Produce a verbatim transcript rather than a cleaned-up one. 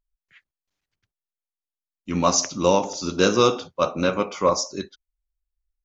You must love the desert but never trust it.